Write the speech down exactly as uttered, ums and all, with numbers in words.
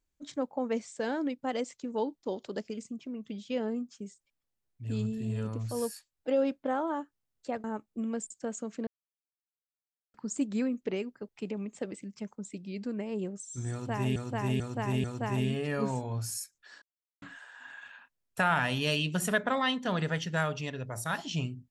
continuou conversando e parece que voltou todo aquele sentimento de antes. Meu e ele falou Deus. pra eu ir pra lá. Que agora, numa situação financeira, conseguiu o emprego, que eu queria muito saber se ele tinha conseguido, né? E eu Meu sai, Deus, sai, meu sai, Deus, meu sai. Tipo, Deus. Tá, e aí você vai pra lá então? Ele vai te dar o dinheiro da passagem?